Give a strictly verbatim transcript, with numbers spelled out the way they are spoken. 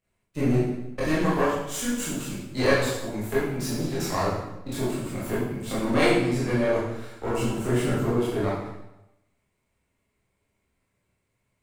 at dem var godt syv tusind i aldersgruppen femten til niogtredive i to tusind og femten, så normalvis i den alder, hvor du som professionel fodboldspiller